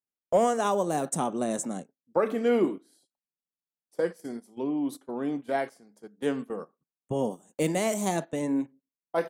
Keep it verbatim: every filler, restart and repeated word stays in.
on our laptop last night. Breaking news. Texans lose Kareem Jackson to Denver. Boy, and that happened like